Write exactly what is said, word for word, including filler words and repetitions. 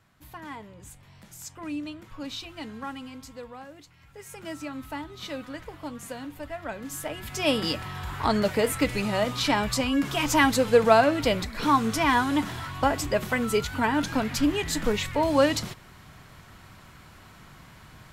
Fans. Screaming, pushing and running into the road, the singer's young fans showed little concern for their own safety. Onlookers could be heard shouting, "Get out of the road" and "Calm down," but the frenzied crowd continued to push forward,